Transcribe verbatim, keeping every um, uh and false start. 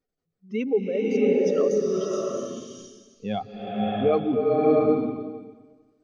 dem Moment so ein bisschen aus dem Nichts. Ja. Ja, gut.